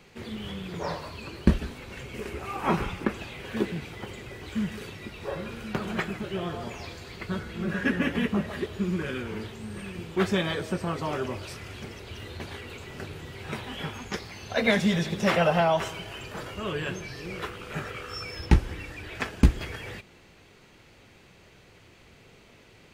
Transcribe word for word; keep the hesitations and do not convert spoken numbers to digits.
No. We're saying that six hundred bucks. I guarantee you this could take out a house. Oh yeah.